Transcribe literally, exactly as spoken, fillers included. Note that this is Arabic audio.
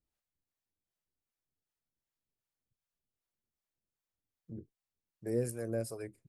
بإذن الله يا صديقي.